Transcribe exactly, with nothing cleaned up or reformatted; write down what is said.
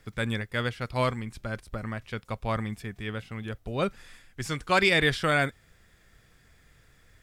tehát ennyire keveset, harminc perc per meccset kap harminchét évesen ugye Paul, viszont karrierje során